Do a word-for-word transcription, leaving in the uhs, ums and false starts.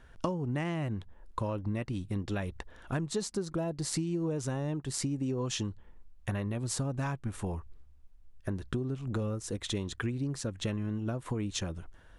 "Oh, Nan," called Nettie in delight, "I'm just as glad to see you as I am to see the ocean, and I never saw that before." And the two little girls exchanged greetings of genuine love for each other.